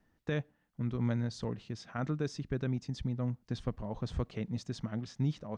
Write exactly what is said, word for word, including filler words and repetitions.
und um ein solches handelt es sich bei der Mietzinsminderung des Verbrauchers vor Kenntnis des Mangels nicht aus.